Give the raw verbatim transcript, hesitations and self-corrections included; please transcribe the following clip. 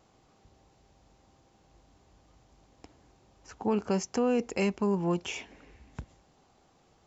сколько стоит apple watch